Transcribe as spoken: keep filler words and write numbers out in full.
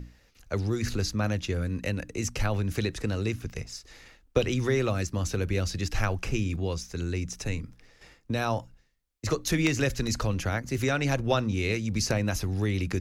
a ruthless manager, and, and is Calvin Phillips going to live with this? But he realised, Marcelo Bielsa, just how key he was to the Leeds team. Now, he's got two years left in his contract. If he only had one year, you'd be saying that's a really good